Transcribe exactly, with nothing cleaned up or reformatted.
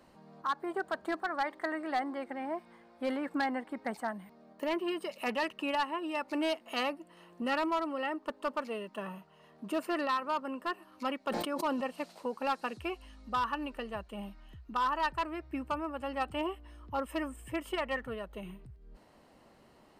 आप ये जो पत्तियों पर वाइट कलर की लाइन देख रहे हैं, ये लीफ माइनर की पहचान है। फ्रेंड, ये जो एडल्ट कीड़ा है ये अपने एग नरम और मुलायम पत्तों पर दे देता है, जो फिर लार्वा बनकर हमारी पत्तियों को अंदर से खोखला करके बाहर निकल जाते हैं। बाहर आकर वे प्यूपा में बदल जाते हैं और फिर फिर से एडल्ट हो जाते हैं।